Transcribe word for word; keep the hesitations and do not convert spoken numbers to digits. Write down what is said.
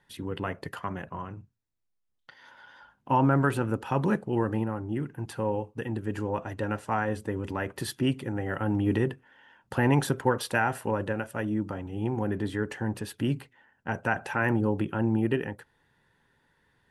you would like to comment on. All members of the public will remain on mute until the individual identifies they would like to speak and they are unmuted. Planning support staff will identify you by name when it is your turn to speak. At that time, you will be unmuted and